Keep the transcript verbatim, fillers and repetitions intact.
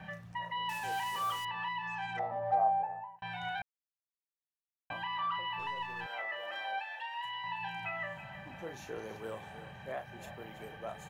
I'm pretty sure they will. Kathy's pretty good about